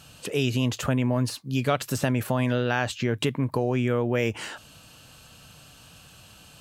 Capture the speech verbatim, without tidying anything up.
eighteen to twenty months. You got to the semi-final last year, didn't go your way.